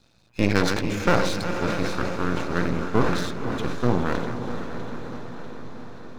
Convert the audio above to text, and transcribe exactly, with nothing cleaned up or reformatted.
He has confessed that he prefers writing books to film writing.